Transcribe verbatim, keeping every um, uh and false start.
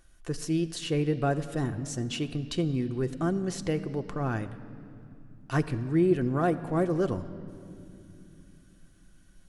the seats shaded by the fence, and she continued with unmistakable pride, "I can read and write quite a little."